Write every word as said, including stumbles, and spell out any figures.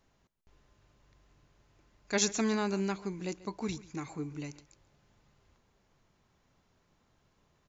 кажется мне надо нахуй блядь покурить нахуй блядь